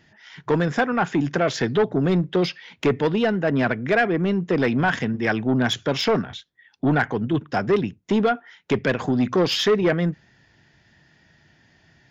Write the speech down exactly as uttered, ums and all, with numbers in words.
comenzaron a filtrarse documentos que podían dañar gravemente la imagen de algunas personas, una conducta delictiva que perjudicó seriamente